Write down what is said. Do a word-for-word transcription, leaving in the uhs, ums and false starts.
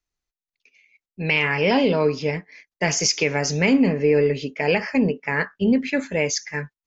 Με άλλα λόγια, τα συσκευασμένα βιολογικά λαχανικά είναι πιο φρέσκα.